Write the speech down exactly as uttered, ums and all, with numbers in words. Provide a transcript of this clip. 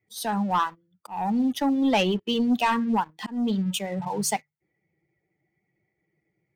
上環港中里邊間雲吞麵最好食